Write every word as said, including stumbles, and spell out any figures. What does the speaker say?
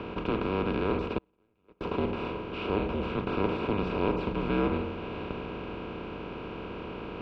Shampoo für kraftvolles Haar zu bewerben?